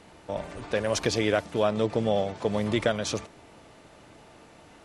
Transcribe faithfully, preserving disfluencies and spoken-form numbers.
Tenemos que seguir actuando como, como indican esos